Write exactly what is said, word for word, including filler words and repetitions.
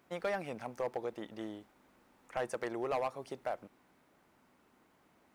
นี่ก็ยังเห็นทำตัวปกติดีใครจะไปรู้เราว่าเขาคิดแบบ